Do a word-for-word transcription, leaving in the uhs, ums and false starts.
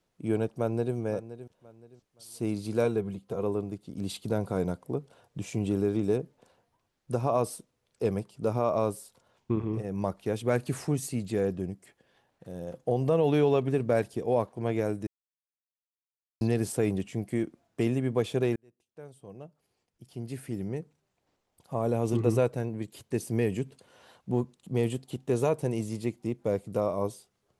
Yönetmenlerin ve seyircilerle birlikte aralarındaki ilişkiden kaynaklı düşünceleriyle daha az emek, daha az Hı hı. e, makyaj, belki full C G I'ye dönük. E, ondan oluyor olabilir belki. O aklıma geldi filmleri sayınca. Çünkü belli bir başarı elde ettikten sonra ikinci filmi hali Hı hazırda hı. zaten bir kitlesi mevcut. Bu mevcut kitle zaten izleyecek deyip belki daha az.